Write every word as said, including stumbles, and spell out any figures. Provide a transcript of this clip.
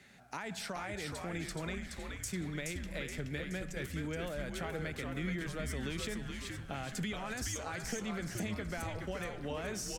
I tried in twenty twenty to make a commitment, if you will, uh, try to make a New Year's resolution. Uh, to be honest, I couldn't even think about what it was.